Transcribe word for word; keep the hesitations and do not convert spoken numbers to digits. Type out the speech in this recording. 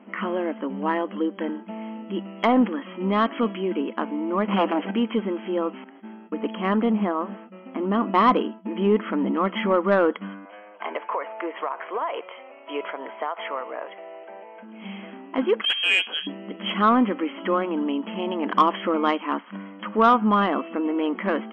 color of the wild lupin, the endless natural beauty of North Haven's beaches and fields, with the Camden Hills and Mount Batty viewed from the North Shore Road, and of course Goose Rock's Light viewed from the South Shore Road. As you can see, the challenge of restoring and maintaining an offshore lighthouse twelve miles from the main coast